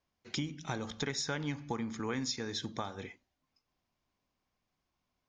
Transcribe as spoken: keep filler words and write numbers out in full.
Esquí a los tres años por influencia de su padre.